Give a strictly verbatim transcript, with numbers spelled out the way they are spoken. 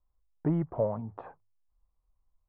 B point